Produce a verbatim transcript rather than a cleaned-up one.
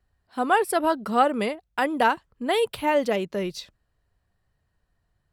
हमरसभक घरमे अंडा नहि खायल जाइत अछि।